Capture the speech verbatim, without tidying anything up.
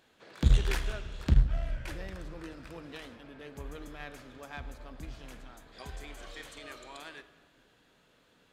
The game is going to be an important game. At the end of the day, what really matters is what happens come Peachtraining time. Both teams are fifteen and one.